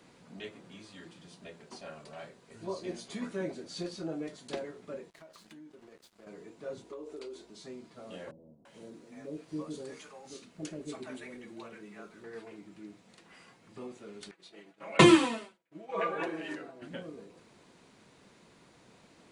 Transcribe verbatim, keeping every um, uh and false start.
make it easier to just make it sound right. It well, it's two things. It sits in a mix better, but it cuts through the mix better. It does both of those at the same time. Yeah. And, and, and most digitals, sometimes, sometimes they can do one or the other. Very well, you can do both of those at the same time. Whoa!